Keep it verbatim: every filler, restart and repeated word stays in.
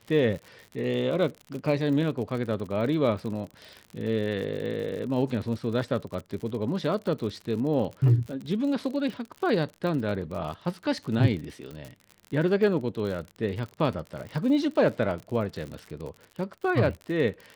て、えー、あるいは会社に迷惑をかけたとか、あるいはその、えーまあ、大きな損失を出したとかっていうことがもしあったとしても、自分がそこで ひゃくパーセント やったんであれば恥ずかしくないですよね。やるだけのことをやって ひゃくパーセント だったら ひゃくにじゅっパーセント やったら壊れちゃいますけど、 ひゃくパーセント やって